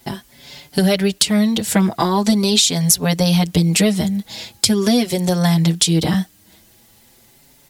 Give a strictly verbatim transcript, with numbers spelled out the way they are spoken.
who had returned from all the nations where they had been driven to live in the land of Judah.